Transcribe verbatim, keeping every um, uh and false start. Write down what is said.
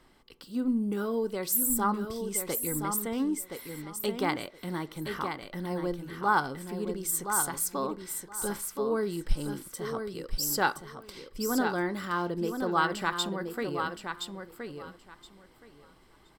You know there's you some know piece there's that you're missing. That you're missing. I get it, and I can I help. Get it, and, and I would I love for you to be successful before you pay me to help you. So, if you want to learn how to make the law of attraction work for you,